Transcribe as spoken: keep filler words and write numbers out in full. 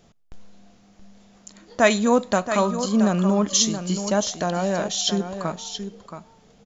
тойота калдина ноль шестьдесят вторая ошибка